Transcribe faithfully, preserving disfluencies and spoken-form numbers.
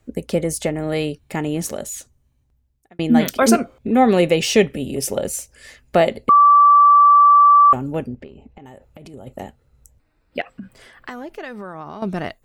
the kid is generally kind of useless. I mean, like, or some- n- normally they should be useless, but John wouldn't be, and I, I do like that. Yeah. I like it overall, but it,